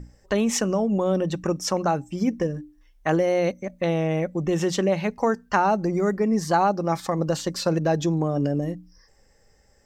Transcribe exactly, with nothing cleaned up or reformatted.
potência não humana de produção da vida, ela é, é, o desejo ele é recortado e organizado na forma da sexualidade humana, né?